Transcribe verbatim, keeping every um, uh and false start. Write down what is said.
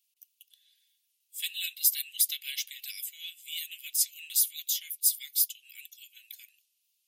Finnland ist ein Musterbeispiel dafür, wie Innovation das Wirtschaftswachstum ankurbeln kann.